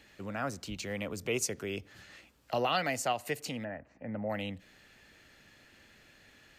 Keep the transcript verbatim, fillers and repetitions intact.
when I was a teacher, and it was basically allowing myself fifteen minutes in the morning